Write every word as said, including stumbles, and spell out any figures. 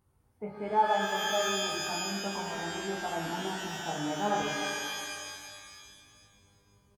Se esperaba encontrar un medicamento como remedio para algunas enfermedades.